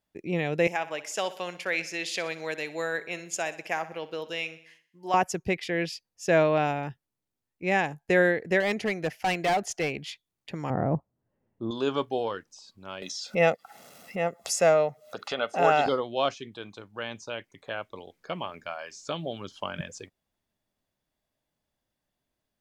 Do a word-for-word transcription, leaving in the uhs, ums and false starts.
You know, they have, like, cell phone traces showing where they were inside the Capitol building, lots of pictures. So, uh, yeah, they're they're entering the find out stage tomorrow. Liveaboards. Nice. Yep. Yep. So, but can afford uh, to go to Washington to ransack the Capitol. Come on, guys. Someone was financing.